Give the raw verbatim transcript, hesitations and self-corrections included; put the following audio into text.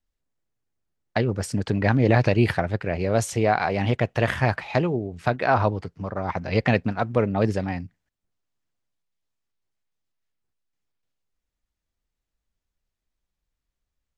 ايوه بس نوتنجهام هي لها تاريخ على فكره، هي بس هي يعني هي كانت تاريخها حلو وفجاه هبطت مره واحده، هي كانت من اكبر النوادي زمان.